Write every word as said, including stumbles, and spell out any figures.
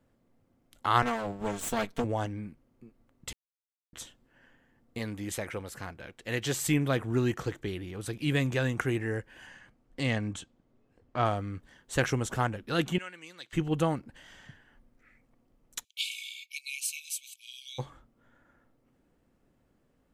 Anno was like the one in the sexual misconduct, and it just seemed like really clickbaity. It was like Evangelion creator and um sexual misconduct, like, you know what I mean? Like, people don't, and I say this with all